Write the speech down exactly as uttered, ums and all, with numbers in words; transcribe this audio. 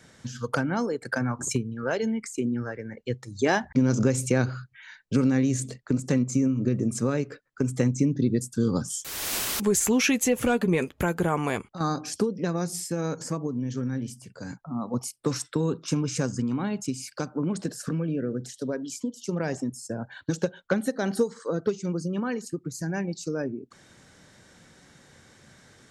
нашего канала. Это канал Ксении Лариной. Ксения Ларина – это я. И у нас в гостях журналист Константин Гальденцвайг. Константин, приветствую вас. Вы слушаете фрагмент программы. А что для вас а, свободная журналистика? А, вот то, что, чем вы сейчас занимаетесь, как вы можете это сформулировать, чтобы объяснить, в чем разница? Потому что, в конце концов, то, чем вы занимались, вы профессиональный человек.